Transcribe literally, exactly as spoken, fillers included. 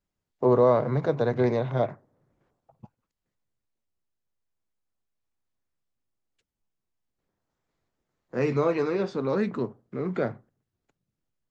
Oh, bro, a mí me encantaría que vinieras a... Ey, no, yo no he ido a zoológico, nunca.